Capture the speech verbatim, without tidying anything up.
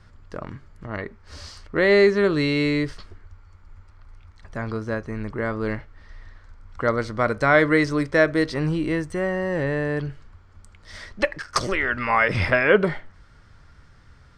Dumb. Alright. Razor leaf. Down goes that thing, the Graveler. Graveler's about to die. Razor leaf that bitch, and he is dead. That cleared my head.